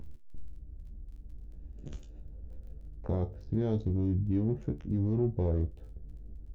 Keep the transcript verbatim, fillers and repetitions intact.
Как связывают девушек и вырубают.